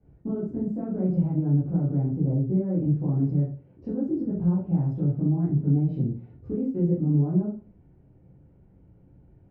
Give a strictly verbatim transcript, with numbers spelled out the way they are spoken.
Well, it's been so great to have you on the program today. Very informative. To listen to the podcast or for more information, please visit Memorial